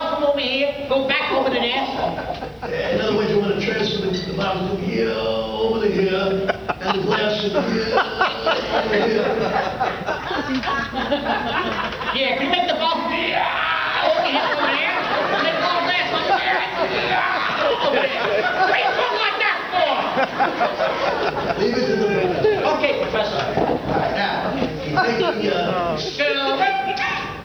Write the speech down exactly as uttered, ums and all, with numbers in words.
Come over here. Go back over to there. In other words, you want to transfer the, the bottle from here over to here, and the glass from here over here. Yeah, can you make the bottle from here over here over there? Make the bottle glass over there over there. What are you talking like that for? Leave it to the middle. Okay, Professor. All right, now, you take the uh,